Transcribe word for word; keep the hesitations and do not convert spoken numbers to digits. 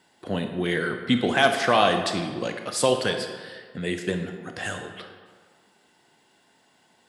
point where people have tried to like assault it and they've been repelled.